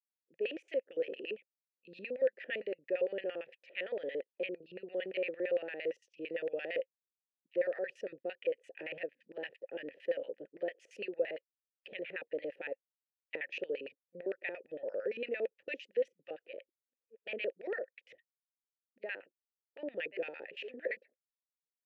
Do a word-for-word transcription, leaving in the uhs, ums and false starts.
basically, you were kind of going off talent, and you one day realized, you know what, there are some buckets I have left unfilled. Let's see what can happen if I actually work out more, or, you know, push this bucket. And it worked. Yeah. Oh my gosh.